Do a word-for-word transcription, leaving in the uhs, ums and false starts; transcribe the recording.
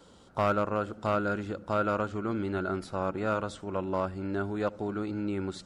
قال الرجل, قال, قال رجل من الأنصار: يا رسول الله، إنه يقول إني مسلم